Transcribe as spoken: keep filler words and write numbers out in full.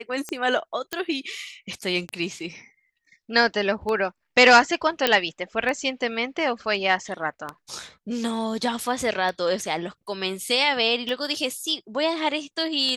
tengo encima los otros y estoy en crisis. No, te lo juro. Pero ¿hace cuánto la viste? ¿Fue recientemente o fue ya hace rato? No, ya fue hace rato, o sea, los comencé a ver y luego dije, sí, voy a dejar estos y